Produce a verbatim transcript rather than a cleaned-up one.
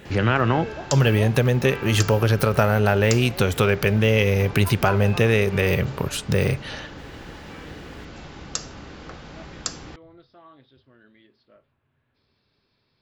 ¿Funcionar o no? Hombre, evidentemente, y supongo que se tratará en la ley, y todo esto depende principalmente de, de pues de